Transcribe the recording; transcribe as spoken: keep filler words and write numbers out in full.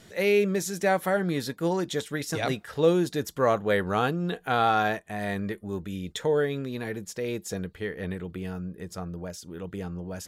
A Missus Doubtfire musical. It just recently yep. closed its Broadway run, uh, and it will be touring the United States and appear. And it'll be on. It's on the west. It'll be on the West